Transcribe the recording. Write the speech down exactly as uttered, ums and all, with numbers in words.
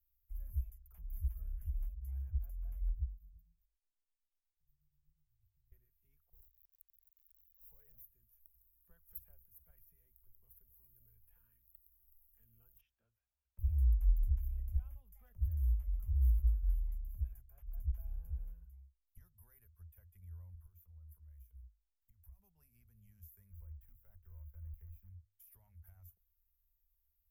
Breakfast has the spicy egg McMuffin for a limited time, and lunch doesn't. McDonald's breakfast comes first. Ba-da-ba-ba-ba. You're great at protecting your own personal information. You probably even use things like two-factor authentication, strong passwords.